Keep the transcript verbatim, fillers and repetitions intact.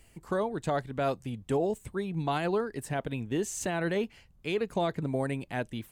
Crow, we're talking about the Dole three Miler. It's happening this Saturday, eight o'clock in the morning at the